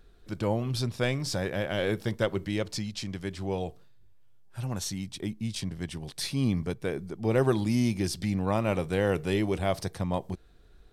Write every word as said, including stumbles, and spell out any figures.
the domes and things. I, I, I think that would be up to each individual. I don't want to see each, each individual team, but the, the, whatever league is being run out of there, they would have to come up with